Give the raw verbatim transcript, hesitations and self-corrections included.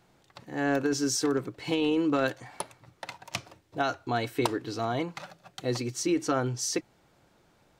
Uh, this is sort of a pain, but not my favorite design. As you can see, it's on six